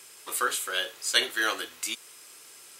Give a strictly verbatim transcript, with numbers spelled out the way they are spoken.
the first fret, second finger on the D,